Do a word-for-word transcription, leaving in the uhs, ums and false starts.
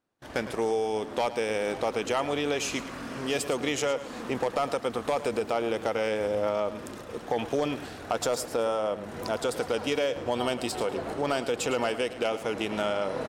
pentru toate, toate geamurile și este o grijă importantă pentru toate detaliile care uh, compun această, această clădire, monument istoric. Una dintre cele mai vechi, de altfel, din uh,